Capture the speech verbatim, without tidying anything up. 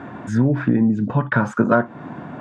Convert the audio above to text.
so viel in diesem Podcast gesagt.